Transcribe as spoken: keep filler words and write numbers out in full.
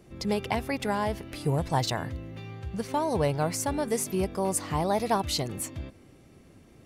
to make every drive pure pleasure. The following are some of this vehicle's highlighted options: